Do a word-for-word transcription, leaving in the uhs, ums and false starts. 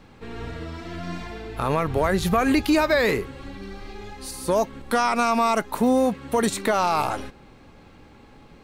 আমার বয়স বাড়লে কি হবে? চোখ কান আমার খুব পরিষ্কার।